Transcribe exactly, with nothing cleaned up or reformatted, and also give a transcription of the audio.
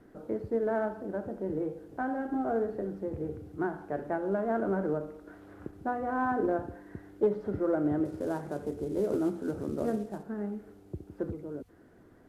E se la grapatele, all'amore senza lì, ma scarcalla la maruot, la yalla, e su la mia messa la grapatele, o non sulla rondotta.